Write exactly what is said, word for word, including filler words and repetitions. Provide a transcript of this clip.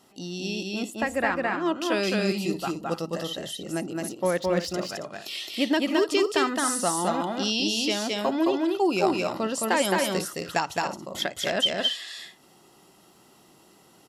i Instagrama, no, czy, czy YouTube'a, bo to, bo to też, też jest media społecznościowe. Jednak, Jednak ludzie tam, tam są i się, się komunikują, korzystają, korzystają z tych, tych platform przecież.